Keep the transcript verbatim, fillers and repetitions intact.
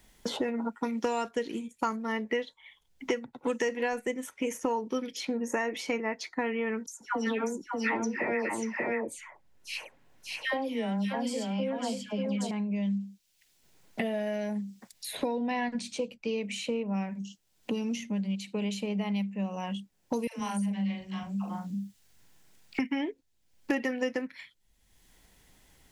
Şöyle bakalım, doğadır, insanlardır. Bir de burada biraz deniz kıyısı olduğum için güzel bir şeyler çıkarıyorum sanırım. Evet, evet. Ya, ben de şey var geçen gün. Ee, solmayan çiçek diye bir şey var. Duymuş muydun hiç? Böyle şeyden yapıyorlar. Hobi malzemelerinden falan. Hı hı. Duydum duydum.